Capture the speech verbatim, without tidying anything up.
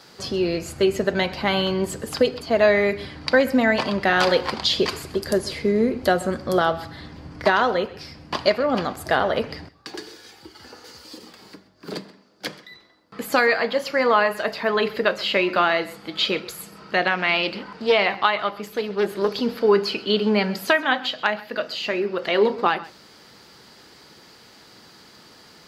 To use. These are the McCain's sweet potato, rosemary and garlic chips, because who doesn't love garlic? Everyone loves garlic. So I just realized I totally forgot to show you guys the chips that I made. Yeah, I obviously was looking forward to eating them so much I forgot to show you what they look like.